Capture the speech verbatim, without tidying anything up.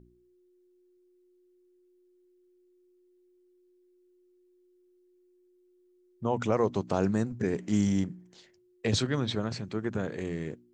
No, claro, totalmente. Y eso que mencionas, siento que ta- eh,